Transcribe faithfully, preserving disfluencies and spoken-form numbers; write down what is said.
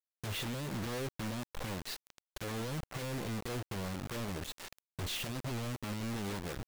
You should not go from that place. So I walked home and Gabriel, brothers, and shot him out among the river.